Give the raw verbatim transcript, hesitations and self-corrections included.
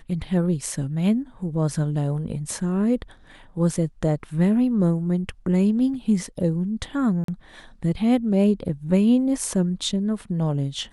In Harissa, man, who was alone inside, was at that very moment blaming his own tongue that had made a vain assumption of knowledge.